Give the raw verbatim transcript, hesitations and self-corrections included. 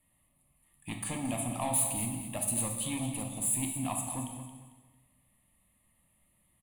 Wir können davon ausgehen, dass die Sortierung der Propheten aufgrund